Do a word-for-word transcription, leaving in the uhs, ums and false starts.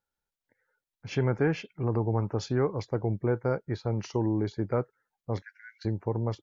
Així mateix, la documentació està completa i s'han sol·licitat els diferents informes pertinents.